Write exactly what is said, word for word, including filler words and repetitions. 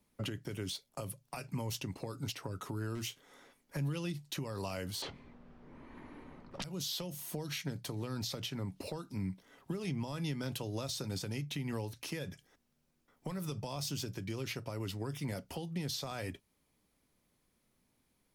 project that is of utmost importance to our careers and really to our lives. I was so fortunate to learn such an important, really monumental lesson as an eighteen-year-old kid. One of the bosses at the dealership I was working at pulled me aside